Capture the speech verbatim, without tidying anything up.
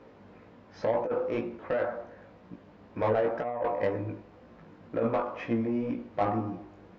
salted egg crab, ma lai gao, and lemak chili padi.